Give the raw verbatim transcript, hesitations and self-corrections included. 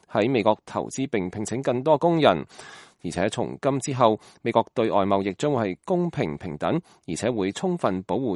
喺美國投資並聘請更多工人。而且從今之後，美國對外貿易將會係公平平等，而且會充分保護